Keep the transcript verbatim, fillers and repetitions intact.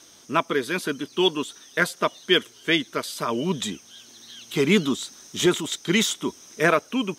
na presença de todos, esta perfeita saúde. Queridos, Jesus Cristo era tudo